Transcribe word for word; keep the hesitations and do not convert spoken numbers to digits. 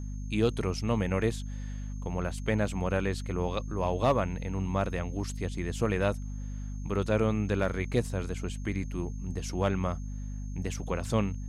y otros no menores, como las penas morales que lo, lo ahogaban en un mar de angustias y de soledad, brotaron de las riquezas de su espíritu, de su alma, de su corazón,